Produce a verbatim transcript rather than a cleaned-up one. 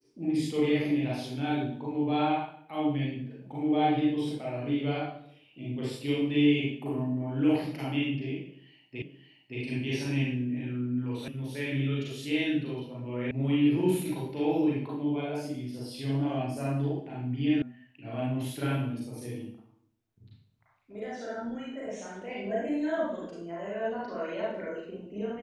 una historia generacional, cómo va aument cómo va yéndose para arriba en cuestión de cronológicamente, de que empiezan en en los años, no sé, mil ochocientos, cuando es muy rústico todo, y cómo va la civilización avanzando, también la van mostrando en esta serie. Mira, suena muy interesante. No he tenido la oportunidad de verla todavía, pero definitivamente